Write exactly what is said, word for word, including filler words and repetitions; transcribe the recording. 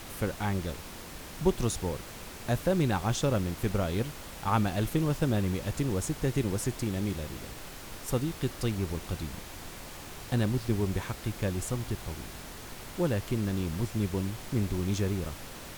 فرانجل. بطرسبورغ الثامن عشر من فبراير عام ألف وثمانمائة وستة وستين ميلاديا. صديقي الطيب القديم، أنا مذنب بحقك لصمت الطويل، ولكنني مذنب من دون جريرة.